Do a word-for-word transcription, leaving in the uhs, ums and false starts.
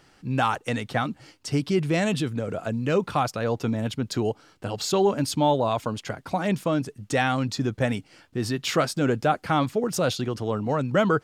not an accountant, take advantage of Nota, a no-cost I O L T A management tool that helps solo and small law firms track client funds down to the penny. Visit trustnota.com forward slash legal to learn more. And remember,